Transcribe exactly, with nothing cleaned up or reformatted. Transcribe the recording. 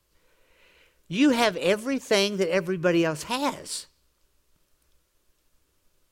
You have everything that everybody else has.